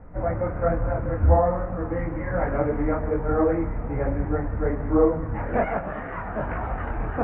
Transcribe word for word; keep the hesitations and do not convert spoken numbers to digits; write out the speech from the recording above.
Michael President McFarland for being here. I know to be up this early, you got to drink straight through.